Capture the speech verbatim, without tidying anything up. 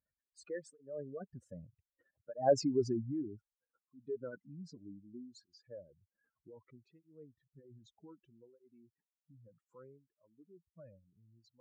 scarcely knowing what to think. But as he was a youth who did not easily lose his head, while continuing to pay his court to milady, he had framed a little plan in his mind.